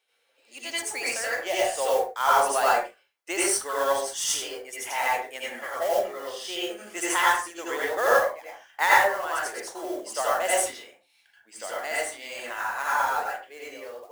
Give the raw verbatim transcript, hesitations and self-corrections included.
You did some research. Yeah, so I was like, this girl's shit is tagged in her homegirl's shit. This has to be the real girl. Add her on MySpace, cool. We start messaging. We start messaging. Ha ha, like videos.